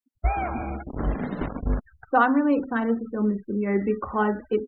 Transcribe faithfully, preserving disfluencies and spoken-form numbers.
So I'm really excited to film this video because it's